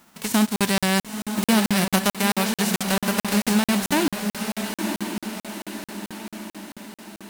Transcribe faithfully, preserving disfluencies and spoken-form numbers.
Ikke sant? Hvor de hadde vedtatt at jeg var så ressurssterk at jeg kunne finne meg jobb selv.